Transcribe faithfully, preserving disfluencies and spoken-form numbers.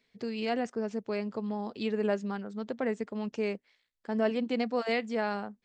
tu vida las cosas se pueden como ir de las manos. ¿No te parece como que cuando alguien tiene poder ya